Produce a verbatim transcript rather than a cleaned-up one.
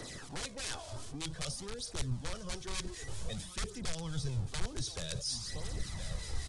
Right now, new customers get one hundred fifty dollars in bonus bets.